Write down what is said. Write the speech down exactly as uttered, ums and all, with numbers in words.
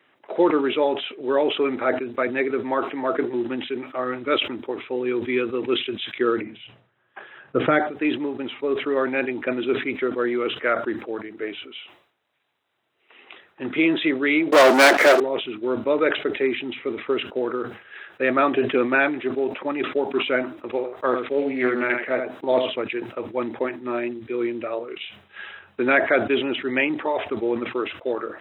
quarter results were also impacted by negative mark-to-market movements in our investment portfolio via the listed securities. The fact that these movements flow through our net income is a feature of our U S GAAP reporting basis. In P and C Re, while Nat Cat losses were above expectations for the first quarter, they amounted to a manageable twenty-four percent of our full-year Nat Cat loss budget of one point nine billion dollars. The Nat Cat business remained profitable in the first quarter.